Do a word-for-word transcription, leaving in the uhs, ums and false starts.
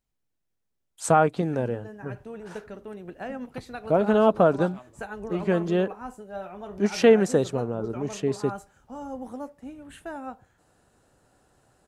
Sakinler yani. Kanka ne yapardım? İlk önce üç şey mi seçmem lazım? Üç şey seç.